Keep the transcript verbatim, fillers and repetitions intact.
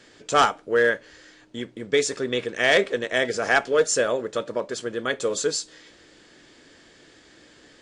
top, where you, you basically make an egg, and the egg is a haploid cell. We talked about this with the mitosis.